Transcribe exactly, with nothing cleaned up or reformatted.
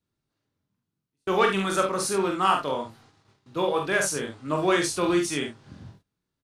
Сьогодні ми запросили НАТО до Одеси, нової столиці